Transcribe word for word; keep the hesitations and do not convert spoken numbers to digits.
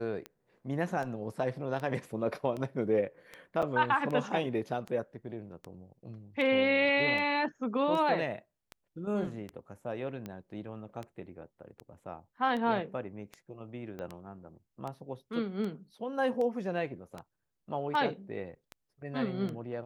皆さんのお財布の中身はそんな変わらないので、多分あ、その確かに。範囲でちゃんとやってくれるんだと思う。うん、そう。でも、へえ、すそうするごい。とね、スムージうん。ーとかさ、夜になるといろんなカクテルがあったりとかさ、やはいはい。っぱりメキシコのビールだの、なんだの。まあそこ、ちうょっと、んうん。そんなに豊富じゃないけどさ、まあ置いてあっはい。て、それなりうんうん。に盛り上が